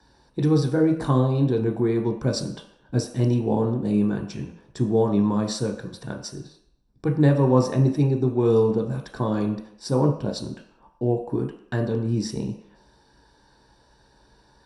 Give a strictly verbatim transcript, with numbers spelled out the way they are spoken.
It was a very kind and agreeable present, as anyone may imagine, to one in my circumstances. But never was anything in the world of that kind so unpleasant, awkward, and uneasy